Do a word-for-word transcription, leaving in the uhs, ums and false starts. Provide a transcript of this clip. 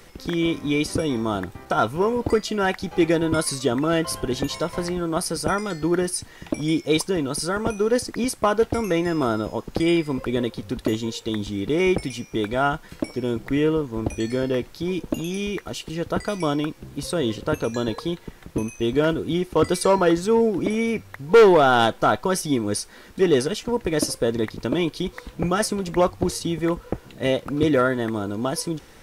Que, e é isso aí, mano. Tá, vamos continuar aqui pegando nossos diamantes pra gente tá fazendo nossas armaduras. E é isso aí, nossas armaduras e espada também, né, mano? Ok, vamos pegando aqui tudo que a gente tem direito de pegar. Tranquilo, vamos pegando aqui. E acho que já tá acabando, hein? Isso aí, já tá acabando aqui. Vamos pegando e falta só mais um e boa! Tá, conseguimos. Beleza, acho que eu vou pegar essas pedras aqui também, que o máximo de bloco possível é melhor, né, mano? O máximo de...